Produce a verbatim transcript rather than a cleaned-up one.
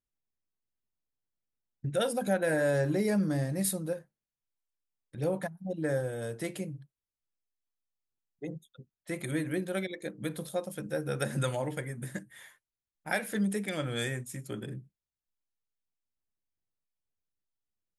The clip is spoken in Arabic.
انت قصدك على ليام نيسون ده، اللي هو كان عامل آه، تيكن. بنت تيكن، بنت الراجل اللي كان بنته اتخطفت، ده ده ده, ده معروفه جدا. عارف فيلم تيكن ولا ايه؟ نسيت ولا ايه؟